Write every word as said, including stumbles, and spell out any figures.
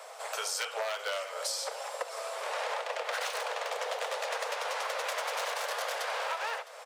to zip line down this.